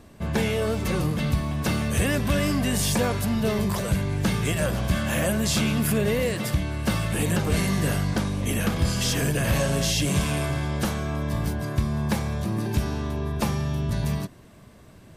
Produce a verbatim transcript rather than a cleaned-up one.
En het brengt de stad een donkere in een helle schien verleerd. En het brengt de in een schöne helle schien.